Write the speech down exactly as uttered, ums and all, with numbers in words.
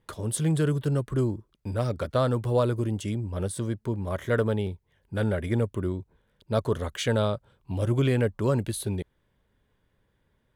Counselling జరుగుతున్నప్పుడు నా గత అనుభవాల గురించి మనసు విప్పి మాట్లాడమని నన్నడిగినప్పుడు నాకు రక్షణ, మరుగులేనట్టు అనిపిస్తుంది.